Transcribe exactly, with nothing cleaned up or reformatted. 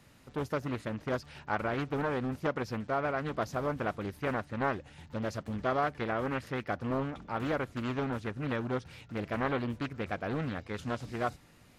Estas diligencias a raíz de una denuncia presentada el año pasado ante la Policía Nacional, donde se apuntaba que la O N G Catmón había recibido unos diez mil euros del Canal Olímpic de Cataluña, que es una sociedad